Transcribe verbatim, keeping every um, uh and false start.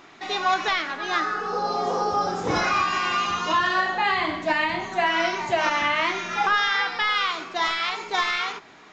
电风扇好不好？花瓣转转转。